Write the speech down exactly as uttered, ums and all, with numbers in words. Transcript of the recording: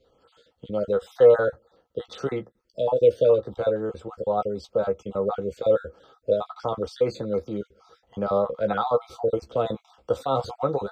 You know, they're fair. They treat all their fellow competitors with a lot of respect. You know, Roger Federer, the conversation with you, you know, an hour before he's playing the finals of Wimbledon,